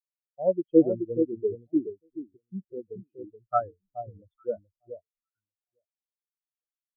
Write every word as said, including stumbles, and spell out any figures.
All the children wanted to go too, but he told them to retire and rest.